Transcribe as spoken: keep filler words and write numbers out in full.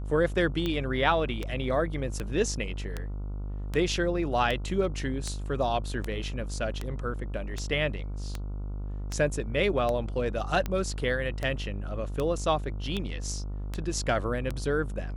For if there be in reality any arguments of this nature, they surely lie too abstruse for the observation of such imperfect understandings, since it may well employ the utmost care and attention of a philosophic genius to discover and observe them.